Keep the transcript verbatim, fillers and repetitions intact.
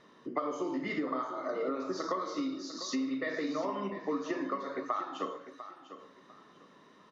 Parlo solo di video, ma la stessa cosa si, si ripete in ogni tipologia di cosa che faccio.